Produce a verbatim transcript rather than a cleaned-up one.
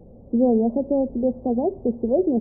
Джой, я хотела тебе сказать, что сегодня